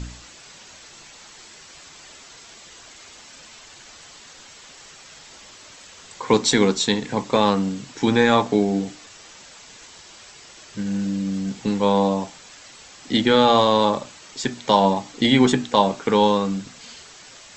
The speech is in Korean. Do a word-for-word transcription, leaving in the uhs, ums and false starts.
그렇지, 그렇지. 약간 분해하고, 음, 뭔가 이겨야 싶다, 이기고 싶다, 그런